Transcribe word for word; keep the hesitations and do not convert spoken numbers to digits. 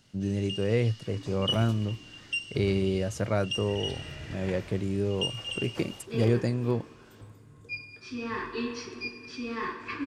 un dinerito extra, estoy ahorrando. Eh, hace rato me había querido, pero es que ya yo tengo